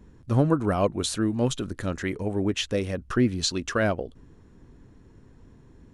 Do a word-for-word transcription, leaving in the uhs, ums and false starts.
The homeward route was through most of the country over which they had previously traveled.